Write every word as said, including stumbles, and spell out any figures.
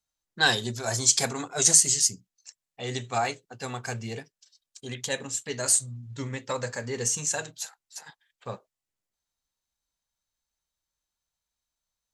Não, ele, a gente quebra uma... Eu já sei, já sei. Aí ele vai até uma cadeira, ele quebra uns pedaços do metal da cadeira, assim, sabe? Fala,